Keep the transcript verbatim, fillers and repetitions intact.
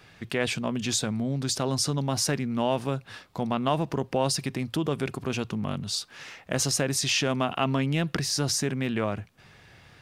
podcast, o nome disso é Mundo, está lançando uma série nova, com uma nova proposta que tem tudo a ver com o Projeto Humanos. Essa série se chama Amanhã Precisa Ser Melhor.